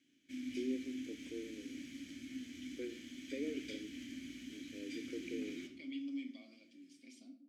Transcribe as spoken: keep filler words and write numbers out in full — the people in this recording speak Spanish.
Sí, es un poco, pues pega diferente. O sea, yo creo que... A mí no me invade la tristeza.